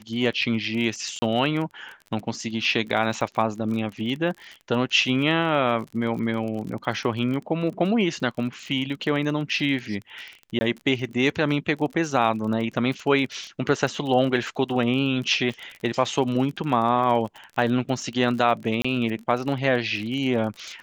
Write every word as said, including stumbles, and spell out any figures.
conseguir atingir esse sonho, não consegui chegar nessa fase da minha vida, então eu tinha meu, meu, meu cachorrinho como, como isso, né? Como filho que eu ainda não tive. E aí perder pra mim pegou pesado, né? E também foi um processo longo, ele ficou doente, ele passou muito mal, aí ele não conseguia andar bem, ele quase não reagia,